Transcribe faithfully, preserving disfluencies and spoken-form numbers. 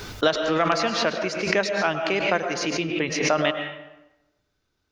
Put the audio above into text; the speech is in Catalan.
Les programacions artístiques en què participin principalment